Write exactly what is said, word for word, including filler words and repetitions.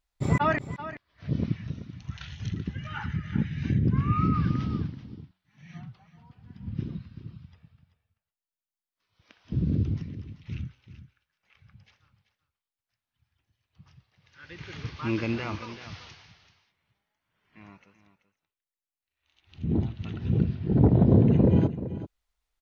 Ang ganda. Ang ganda.